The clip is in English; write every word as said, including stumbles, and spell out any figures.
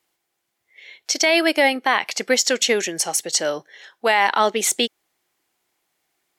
Today we're going back to Bristol Children's Hospital, where I'll be speaking